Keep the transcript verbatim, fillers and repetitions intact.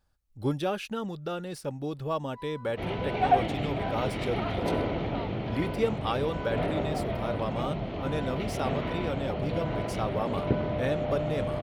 ગુંજાશના મુદ્દાને સંબોધવા માટે બૅટરી ટેક્નોલોજીનો વિકાસ જરૂરી છે. લિથિયમ આયોન બૅટરીને સુધારવામાં અને નવી સામગ્રી અને અભિગમ વિકસાવવામાં એમ બંનેમાં.